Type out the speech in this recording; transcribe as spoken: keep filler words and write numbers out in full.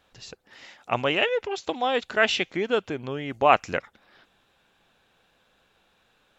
А Майамі просто мають краще кидати, ну і Батлер.